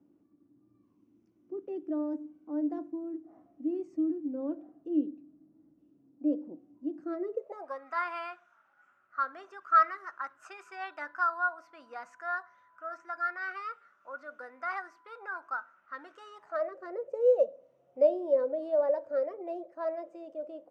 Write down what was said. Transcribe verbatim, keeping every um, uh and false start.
Put a cross on the food we should not eat. देखो ये खाना कितना गंदा है। हमें जो खाना अच्छे से ढका हुआ उस पर यस का क्रॉस लगाना है और जो गंदा है उस पर नो का। हमें क्या ये खाना खाना चाहिए? नहीं, हमें ये वाला खाना नहीं खाना चाहिए क्योंकि